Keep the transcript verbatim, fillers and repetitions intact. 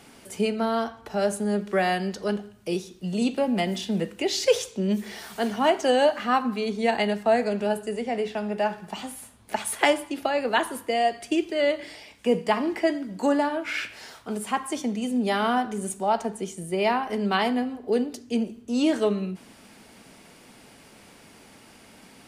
Thema Personal Brand und ich liebe Menschen mit Geschichten. Und heute haben wir hier eine Folge und du hast dir sicherlich schon gedacht, was, was heißt die Folge? Was ist der Titel? Gedankengulasch. Und es hat sich in diesem Jahr, dieses Wort hat sich sehr in meinem und in ihrem